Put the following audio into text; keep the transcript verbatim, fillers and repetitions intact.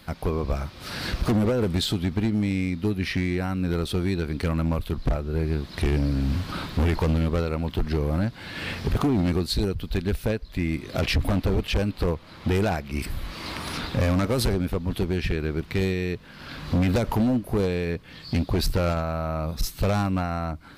Acqua papà. Poi mio padre ha vissuto i primi dodici anni della sua vita finché non è morto il padre, che, che morì quando mio padre era molto giovane, e per cui mi considero a tutti gli effetti al cinquanta per cento dei laghi. È una cosa che mi fa molto piacere perché mi dà comunque in questa strana